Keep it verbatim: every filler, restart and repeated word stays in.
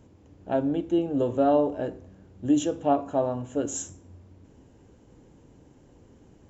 I'm meeting Lovell at Leisure Park Kallang first